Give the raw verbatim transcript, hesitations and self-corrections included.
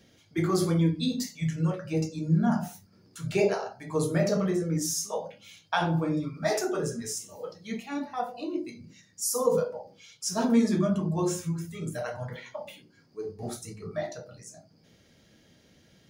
Because when you eat, you do not get enough to get out because metabolism is slowed. And when your metabolism is slowed, you can't have anything solvable. So that means you're going to go through things that are going to help you with boosting your metabolism.